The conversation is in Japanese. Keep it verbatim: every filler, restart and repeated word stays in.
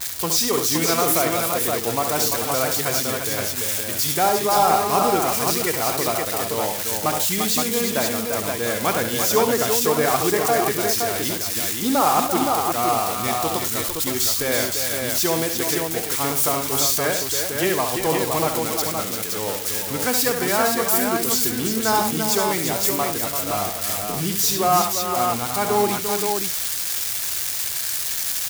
年をじゅうななさいだったけどごまかして働き始めて、時代はバブルがはじけた後だったけど、まあ、きゅうじゅうねんだいだったのでまだに丁目が人であふれかえてた時代、今アプリとかネットとかが普及してに丁目って結構閑散としてゲイはほとんど来なくなっちゃったんだけど、昔は出会いのツールとしてみんなに丁目に集まってたから、土日はあの中通り